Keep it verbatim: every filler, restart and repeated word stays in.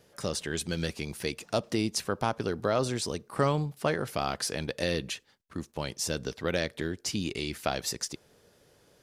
Clusters mimicking fake updates for popular browsers like Chrome, Firefox, and Edge, Proofpoint said the threat actor T A five sixty.